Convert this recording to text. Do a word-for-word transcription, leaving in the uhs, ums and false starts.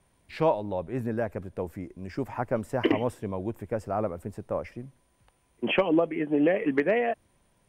ان شاء الله باذن الله يا كابتن توفيق نشوف حكم ساحه مصري موجود في كاس العالم ألفين وستة وعشرين؟ ان شاء الله باذن الله. البدايه